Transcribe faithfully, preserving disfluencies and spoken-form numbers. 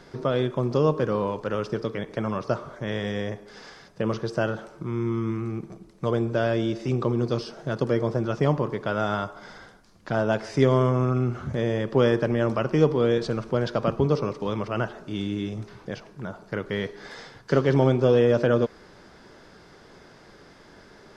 Para ir con todo, pero, pero es cierto que, que no nos da. Eh, tenemos que estar mmm, noventa y cinco minutos a tope de concentración porque cada, cada acción eh, puede determinar un partido, puede, se nos pueden escapar puntos o los podemos ganar. Y eso, nada, creo que, creo que es momento de hacer auto.